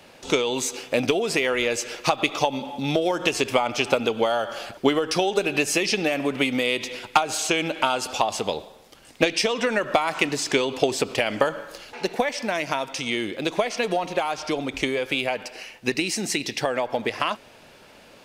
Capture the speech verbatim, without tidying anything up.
Schools in those areas have become more disadvantaged than they were. We were told that a decision then would be made as soon as possible. Now, children are back into school post-September. The question I have to you, and the question I wanted to ask Joe McHugh if he had the decency to turn up on behalf